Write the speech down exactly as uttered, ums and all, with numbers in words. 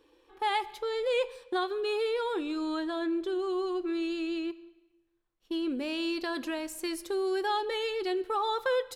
perpetually love me or you'll undo me. He made addresses to the maiden prophet